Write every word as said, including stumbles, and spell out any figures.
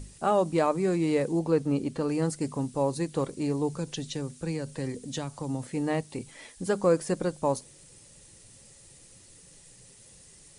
a objavio ju je ugledni italijanski kompozitor i Lukačićev prijatelj Giacomo Finetti, za kojeg se pretpostavlja